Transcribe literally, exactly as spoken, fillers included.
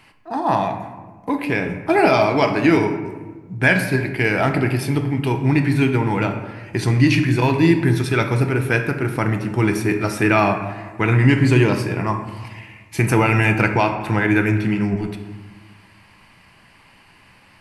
Ah, ok. Allora, guarda, io Berserk, anche perché essendo appunto un episodio da un'ora e sono dieci episodi, penso sia la cosa perfetta per farmi tipo le se- la sera, guardarmi il mio episodio la sera, no? Senza guardarmene tre quattro, magari da venti minuti.